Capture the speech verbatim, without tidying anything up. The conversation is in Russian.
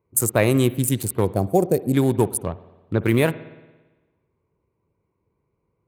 Состояние физического комфорта или удобства. Например,